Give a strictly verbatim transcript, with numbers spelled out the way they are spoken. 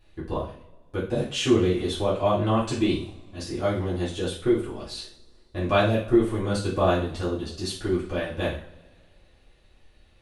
replied. But that surely is what ought not to be, as the argument has just proved to us, and by that proof we must abide until it is disproved by a better.